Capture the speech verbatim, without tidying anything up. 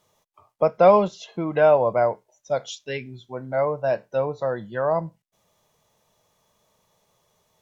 But those who know about such things would know that those are Urim.